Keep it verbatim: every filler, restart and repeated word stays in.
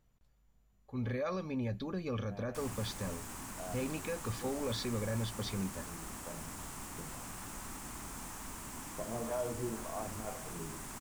Conreà la miniatura i el retrat al pastel, tècnica que fou la seva gran especialitat.